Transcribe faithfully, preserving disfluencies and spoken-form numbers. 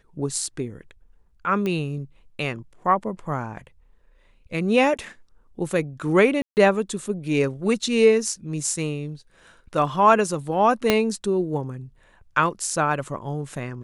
with spirit. I mean, and proper pride. And yet, with a great endeavor to forgive, which is, meseems, the hardest of all things to a woman outside of her own family.